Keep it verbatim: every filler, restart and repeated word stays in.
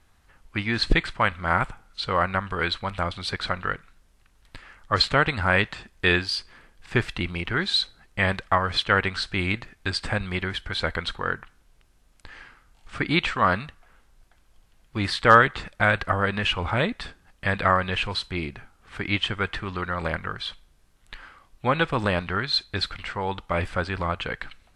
We use fixed point math, so our number is one thousand six hundred. Our starting height is fifty meters, and our starting speed is ten meters per second squared. For each run, we start at our initial height and our initial speed for each of the two lunar landers. One of the landers is controlled by fuzzy logic.